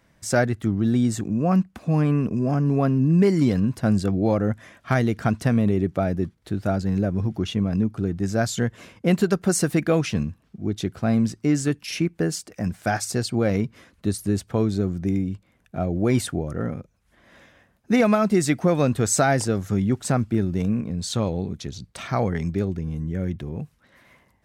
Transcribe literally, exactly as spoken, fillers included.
decided to release one point one one million tons of water highly contaminated by the two thousand eleven Fukushima nuclear disaster into the Pacific Ocean, which it claims is the cheapest and fastest way to dispose of the uh, wastewater. The amount is equivalent to the size of a Yuksan building in Seoul, which is a towering building in Yeouido.